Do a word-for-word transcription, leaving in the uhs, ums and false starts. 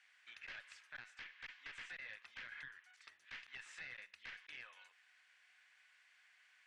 He cuts faster. You said you're hurt. You said you're ill.